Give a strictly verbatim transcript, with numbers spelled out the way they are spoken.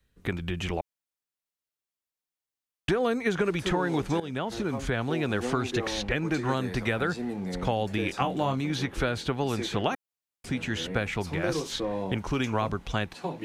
in the digital. Dylan is going to be touring with Willie Nelson and family in their first extended run together. It's called the Outlaw Music Festival, and select features special guests, including Robert Plant.